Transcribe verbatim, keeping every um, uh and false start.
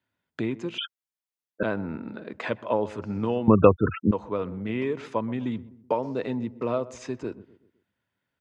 Peter. En ik heb al vernomen dat er nog wel meer familiebanden in die plaats zitten.